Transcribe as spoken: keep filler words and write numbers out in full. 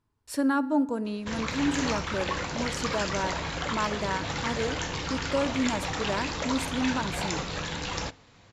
सोनाब बंग'नि मोनथाम जिल्लाफोर मुर्शिदाबाद, मालदा आरो उत्तर दिनाजपुरा मुस्लिम बांसिन।